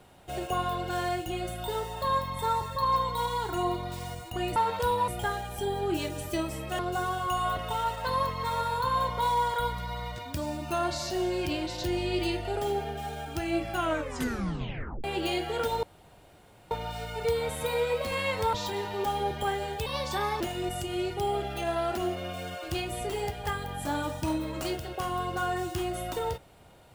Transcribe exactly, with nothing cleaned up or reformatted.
Тривала есть у танца поворот, мы садом станцуем, все стало потом наоборот. Ну-ка шире, шире круг, выходи, друг. Веселей ваши хлопай, не жалей сегодня рук. Если танца будет мало, есть